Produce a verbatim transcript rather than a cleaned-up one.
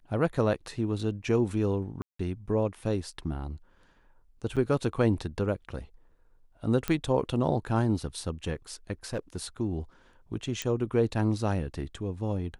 I recollect he was a jovial, ruddy, broad-faced man, that we got acquainted directly, and that we talked on all kinds of subjects except the school, which he showed a great anxiety to avoid.